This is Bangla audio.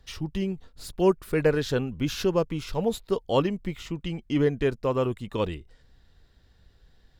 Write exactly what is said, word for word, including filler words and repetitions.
শ্যুটিং স্পোর্ট ফেডারেশন বিশ্বব্যাপী সমস্ত অলিম্পিক শ্যুটিং ইভেন্টের তদারকি করে।